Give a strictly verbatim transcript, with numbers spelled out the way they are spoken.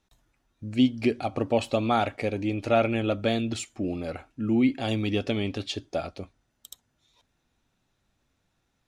Vig ha proposto a Marker di entrare nella band Spooner, lui ha immediatamente accettato.